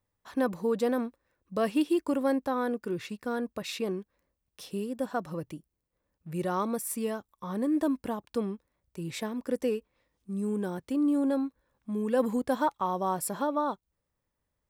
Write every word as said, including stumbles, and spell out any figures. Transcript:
मध्याह्नभोजनं बहिः कुर्वन्तान् कृषिकान् पश्यन् खेदः भवति। विरामस्य आनन्दं प्राप्तुं तेषां कृते न्यूनातिन्यूनं मूलभूतः आवासः वा?